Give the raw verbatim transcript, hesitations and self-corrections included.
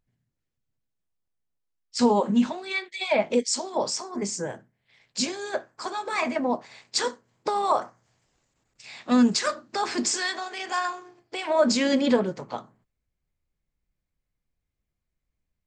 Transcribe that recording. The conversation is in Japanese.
そう、日本円で、え、そう、そうです。じゅう、この前でも、ちょっと、うん、ちょっと普通の値段でもじゅうにドルとか。